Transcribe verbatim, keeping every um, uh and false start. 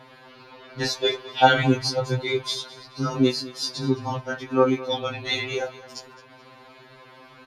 Despite having its advocates, Islam is still not particularly common in the area.